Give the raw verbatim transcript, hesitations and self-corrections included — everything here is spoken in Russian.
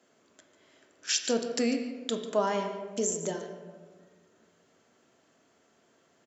что ты тупая пизда